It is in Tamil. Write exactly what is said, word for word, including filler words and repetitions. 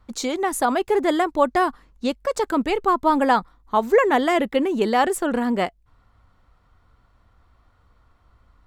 நான் சமைக்கிறதெல்லாம் போட்டா எக்கச்சக்கம் பேர் பாப்பாங்களாம். அவ்ளோ நல்லா இருக்குன்னு எல்லாரும் சொல்றாங்க.